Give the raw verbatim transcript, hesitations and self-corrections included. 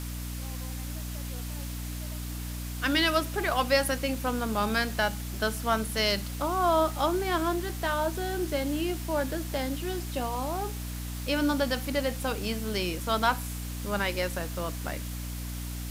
I mean, it was pretty obvious, I think, from the moment that this one said, oh, only a hundred thousand, Jenny, for this dangerous job. Even though they defeated it so easily. So that's when I guess I thought, like,